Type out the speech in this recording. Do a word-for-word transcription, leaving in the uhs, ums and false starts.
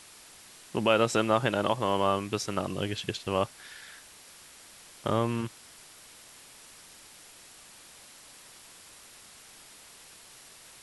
Wobei das im Nachhinein auch nochmal ein bisschen eine andere Geschichte war. Ähm,